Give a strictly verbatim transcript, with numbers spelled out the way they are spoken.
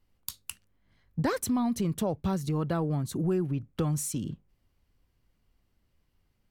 Dat mountain tall pass the other ones wey we don see.